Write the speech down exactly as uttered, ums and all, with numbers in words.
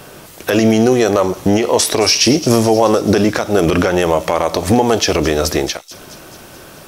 Eliminuje nam nieostrości wywołane delikatnym drganiem aparatu w momencie robienia zdjęcia.